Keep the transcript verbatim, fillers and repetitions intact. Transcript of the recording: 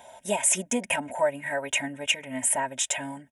"Yes, he did come courting her," returned Richard in a savage tone.